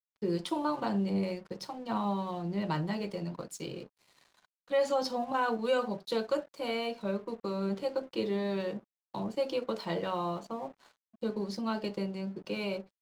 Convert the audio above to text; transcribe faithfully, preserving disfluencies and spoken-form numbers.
그 총망받는 그 청년을 만나게 되는 거지. 그래서 정말 우여곡절 끝에 결국은 태극기를 어 새기고 달려서 결국 우승하게 되는 그게